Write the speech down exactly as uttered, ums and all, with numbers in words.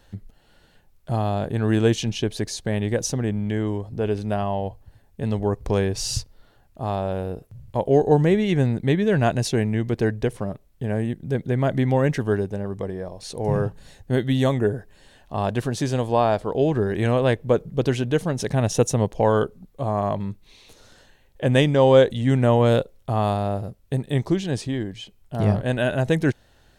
uh, you know, relationships expand. You got somebody new that is now in the workplace, uh, or or maybe even maybe they're not necessarily new, but they're different. You know, you, they they might be more introverted than everybody else, or yeah. they might be younger, uh, different season of life, or older. You know, like but but there's a difference that kind of sets them apart, um, and they know it. You know it. Uh, and inclusion is huge, uh, yeah. and, and I think there's